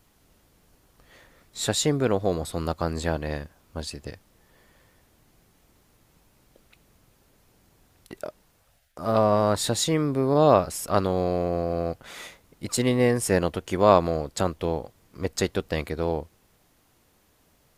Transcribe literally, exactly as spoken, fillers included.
写真部の方もそんな感じやね、マジで。あー、写真部は、あのー、いち、にねん生の時はもうちゃんとめっちゃ行っとったんやけど、